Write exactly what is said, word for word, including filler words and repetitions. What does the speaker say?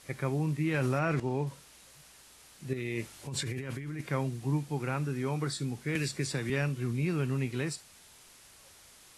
Acabó un día largo de consejería bíblica, un grupo grande de hombres y mujeres que se habían reunido en una iglesia.